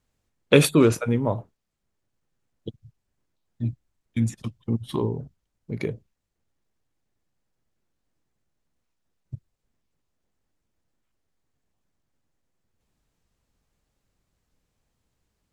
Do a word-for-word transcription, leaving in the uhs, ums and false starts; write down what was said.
És tu esse animal. Sim. Sinto sempre que uma pessoa. Ok.